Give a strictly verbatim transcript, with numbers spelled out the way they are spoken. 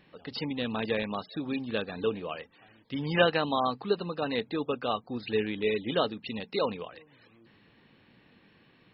ကချင်ပြည်နယ်မိုင်ဂျာယန်မှာစုဝေးညီလာခံလုပ်နေပါတယ်။ဒီညီလာခံမှာကုလသမဂ္ဂနဲ့တရုတ်ဘက်ကကိုယ်စားလှယ်တွေလည်းလေးလာသူဖြစ်နေတက်ရောက်နေပါတယ်။